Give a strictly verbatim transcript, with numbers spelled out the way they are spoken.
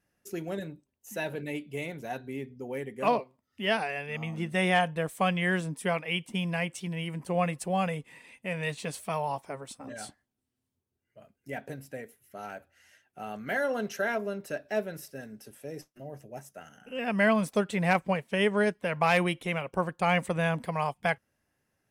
winning seven, eight games, that'd be the way to go. Oh, yeah. And I mean, um, they had their fun years in two thousand eighteen, nineteen, and even twenty twenty, and it's just fell off ever since. Yeah, but, yeah Penn State for five. Uh, Maryland traveling to Evanston to face Northwestern. Yeah, Maryland's thirteen and a half point favorite. Their bye week came at a perfect time for them, coming off back